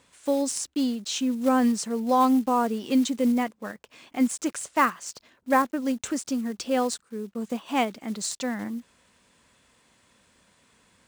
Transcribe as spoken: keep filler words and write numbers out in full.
Full speed, she runs her long body into the network and sticks fast, rapidly twisting her tail screw both ahead and astern.